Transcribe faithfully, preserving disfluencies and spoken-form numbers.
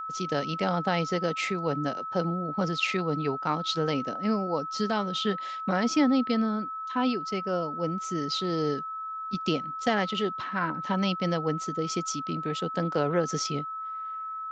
记得一定要带这个驱蚊的喷雾或者驱蚊油膏之类的，因为我知道的是马来西亚那边呢，它有这个蚊子是一点，再来就是怕它那边的蚊子的一些疾病，比如说登革热这些。